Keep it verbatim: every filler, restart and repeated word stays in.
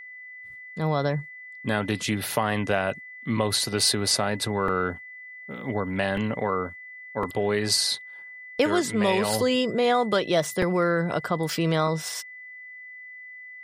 No other. Now, did you find that most of the suicides were were men or or boys? It was male? Mostly male, but yes, there were a couple females.